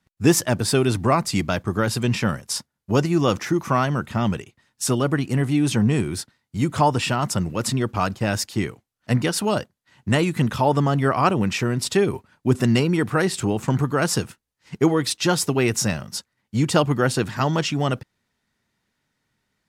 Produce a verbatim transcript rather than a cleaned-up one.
This episode is brought to you by Progressive Insurance. Whether you love true crime or comedy, celebrity interviews or news, you call the shots on what's in your podcast queue. And guess what? Now you can call them on your auto insurance too with the Name Your Price tool from Progressive. It works just the way it sounds. You tell Progressive how much you want to pay.